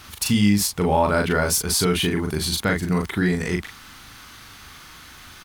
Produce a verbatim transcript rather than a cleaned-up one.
tease the wallet address associated with a suspected North Korean A P